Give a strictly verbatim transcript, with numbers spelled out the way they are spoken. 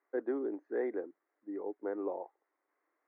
"I do in Salem," the old man laughed.